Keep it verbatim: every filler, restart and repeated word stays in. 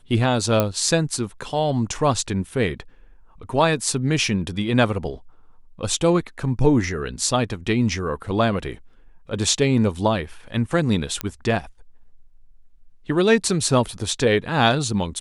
He has a sense of calm trust in fate, a quiet submission to the inevitable, a stoic composure in sight of danger or calamity, a disdain of life and friendliness with death. He relates himself to the state as, amongst